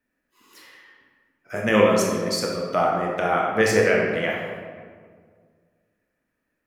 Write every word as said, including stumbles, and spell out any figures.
neulansilmissä tota, niitä vesiränniä.